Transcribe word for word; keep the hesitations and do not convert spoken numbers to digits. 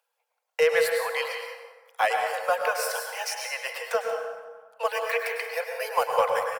MS धोनीले आइपिएलबाट सन्यास लिएदेखि त मलाई क्रिकेट हेर्नै मन पर्दैन।